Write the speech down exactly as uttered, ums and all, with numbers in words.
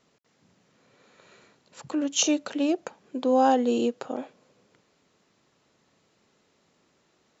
включи клип дуа липа